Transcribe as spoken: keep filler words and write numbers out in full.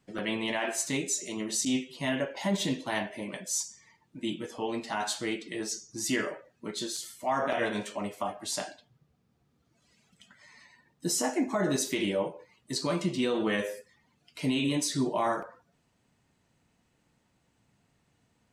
living in the United States and you receive Canada pension plan payments, the withholding tax rate is zero, which is far better than twenty-five percent. The second part of this video is going to deal with Canadians who are